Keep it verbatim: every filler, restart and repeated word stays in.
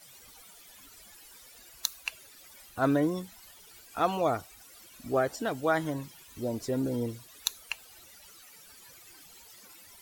Amanyi amoa buakye na buahen yɛnkyɛn banyin.